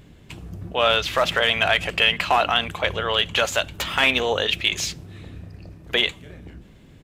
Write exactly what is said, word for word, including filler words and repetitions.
was frustrating that I kept getting caught on quite literally just that tiny little edge piece. But yeah,